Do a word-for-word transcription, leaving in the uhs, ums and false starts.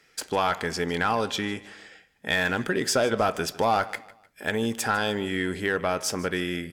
This block is immunology, and I'm pretty excited about this block. Anytime you hear about somebody